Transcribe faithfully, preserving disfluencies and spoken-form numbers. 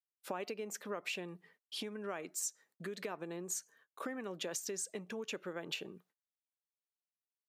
fight against corruption, human rights, good governance, criminal justice, and torture prevention.